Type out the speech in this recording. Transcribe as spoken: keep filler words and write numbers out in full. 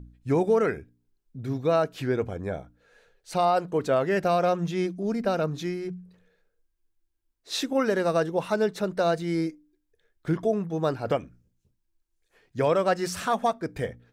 요거를 누가 기회로 봤냐? 산골짜기의 다람쥐 우리 다람쥐 시골 내려가가지고 하늘 천따지 글 공부만 하던 여러 가지 사화 끝에